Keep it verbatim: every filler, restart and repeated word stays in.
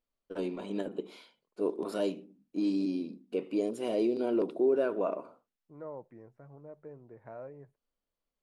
No, imagínate. Tú, o sea, y, y que pienses ahí una locura, wow. No, piensas una pendejada y